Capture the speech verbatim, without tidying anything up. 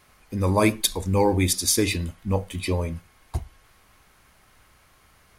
in the light of Norway's decision not to join.